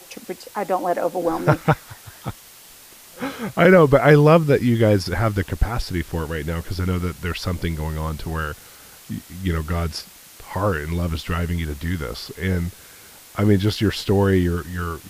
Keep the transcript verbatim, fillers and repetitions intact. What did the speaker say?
I don't let it overwhelm me. I know, but I love that you guys have the capacity for it right now, because I know that there's something going on to where, you know, God's heart and love is driving you to do this. And I mean, just your story, your your